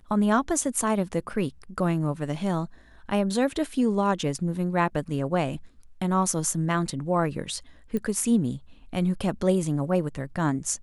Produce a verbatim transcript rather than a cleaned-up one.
On the opposite side of the creek, going over the hill, I observed a few lodges moving rapidly away, and also some mounted warriors, who could see me, and who kept blazing away with their guns.